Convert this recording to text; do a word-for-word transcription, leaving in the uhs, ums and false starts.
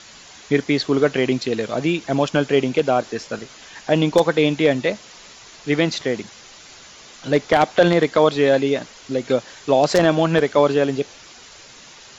మీరు పీస్ఫుల్గా ట్రేడింగ్ చేయలేరు. అది ఎమోషనల్ ట్రేడింగ్కే దారి తీస్తుంది. అండ్ ఇంకొకటి ఏంటి అంటే రివెంజ్ ట్రేడింగ్. లైక్ క్యాపిటల్ని రికవర్ చేయాలి, లైక్ లాస్ అయిన అమౌంట్ని రికవర్ చేయాలని చెప్పి